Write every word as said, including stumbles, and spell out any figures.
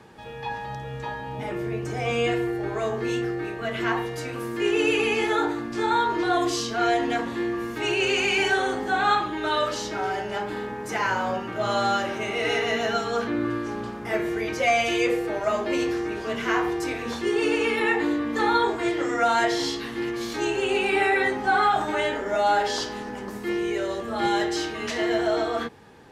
Every day for a week we would have to feel the motion, feel the motion down the hill. Every day for a week we would have to hear the wind rush, hear the wind rush, and feel the chill.